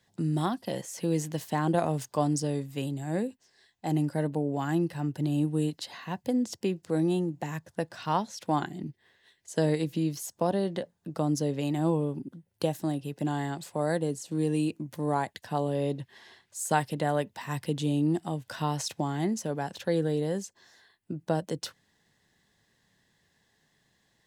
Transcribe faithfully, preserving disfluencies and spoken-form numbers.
Marcus, who is the founder of Gonzo Vino, an incredible wine company which happens to be bringing back the cask wine. So if you've spotted Gonzo Vino, definitely keep an eye out for it. It's really bright coloured, psychedelic packaging of cask wine, so about three litres. But the t-